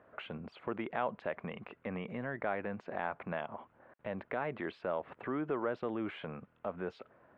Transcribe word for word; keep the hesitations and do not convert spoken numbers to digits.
instructions for the out technique in the Inner Guidance app now, and guide yourself through the resolution of this